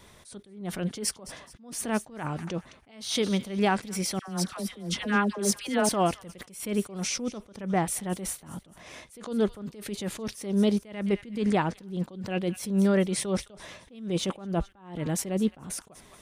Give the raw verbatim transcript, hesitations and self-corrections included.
sottolinea Francesco, mostra coraggio, esce mentre gli altri si sono nascosti nel cenacolo, sfida la sorte perché se riconosciuto potrebbe essere arrestato. Secondo il pontefice forse meriterebbe più degli altri di incontrare il Signore risorto e invece quando appare la sera di Pasqua